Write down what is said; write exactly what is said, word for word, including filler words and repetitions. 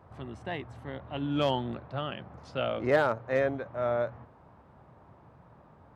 from the States for a long time. So yeah, and uh,